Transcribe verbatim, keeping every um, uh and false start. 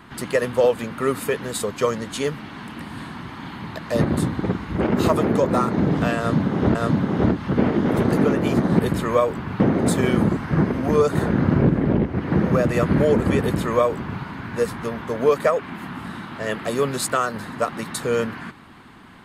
to get involved in group fitness or join the gym, and haven't got that um, um, ability throughout to work where they are motivated throughout the, the, the workout. Um, I understand that they turn